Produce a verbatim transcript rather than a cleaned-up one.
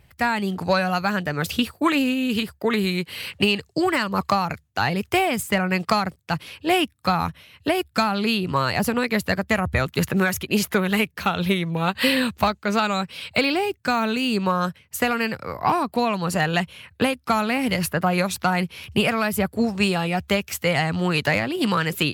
Tämä niinku voi olla vähän tämmöistä hihkulihii, hihkulihii, niin unelmakartta. Eli tee sellainen kartta, leikkaa, leikkaa liimaa. Ja se on oikeasti aika terapeuttista myöskin istua leikkaa liimaa, pakko sanoa. Eli leikkaa liimaa sellainen A kolme, leikkaa lehdestä tai jostain, niin erilaisia kuvia ja tekstejä ja muita. Ja liimaa ne si-